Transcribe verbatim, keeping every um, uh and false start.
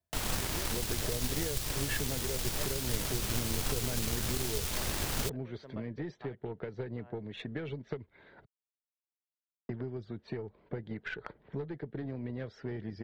Владыка Андреас выше награды страны, орденом Национального бюро за мужественные действия по оказанию помощи беженцам и вывозу тел погибших. Владыка принял меня в своей резиденции.